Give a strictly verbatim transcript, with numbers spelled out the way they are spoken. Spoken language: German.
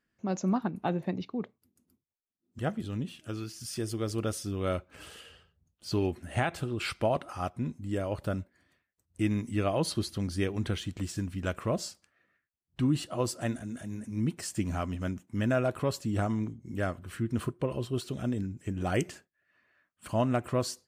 mal zu machen. Also fände ich gut. Ja, wieso nicht? Also es ist ja sogar so, dass sogar so härtere Sportarten, die ja auch dann in ihrer Ausrüstung sehr unterschiedlich sind wie Lacrosse, durchaus ein, ein, ein Mix-Ding haben. Ich meine, Männer-Lacrosse, die haben ja gefühlt eine Football-Ausrüstung an in, in Light. Frauen-Lacrosse,